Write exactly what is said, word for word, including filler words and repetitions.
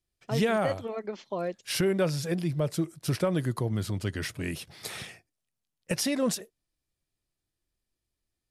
Habe ich ja, mich sehr drüber gefreut. Schön, dass es endlich mal zu, zustande gekommen ist, unser Gespräch. Erzähl uns